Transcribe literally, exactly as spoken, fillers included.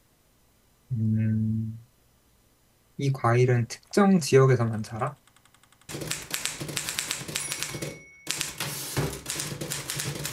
음, 이 과일은 특정 지역에서만 자라?